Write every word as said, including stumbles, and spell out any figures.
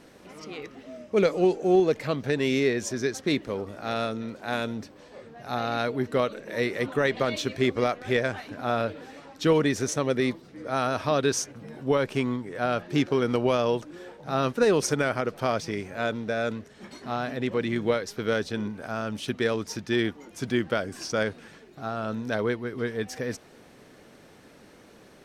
To you? Well, look, all, all the company is is its people, um, and uh, we've got a, a great bunch of people up here. Uh, Geordies are some of the uh, hardest working uh, people in the world, uh, but they also know how to party, and um, uh, anybody who works for Virgin um, should be able to do to do both. So, um, no, we, we, it's, it's